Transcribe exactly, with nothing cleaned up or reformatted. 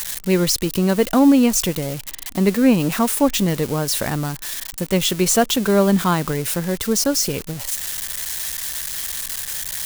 We were speaking of it only yesterday, and agreeing how fortunate it was for Emma that there should be such a girl in Highbury for her to associate with.